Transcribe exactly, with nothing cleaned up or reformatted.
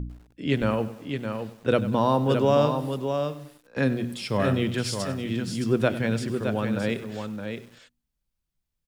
you know, you know, that a mom would that a love, mom would love, and sure, and you just, sure. and you just, you live that fantasy, you for, one night, for one night.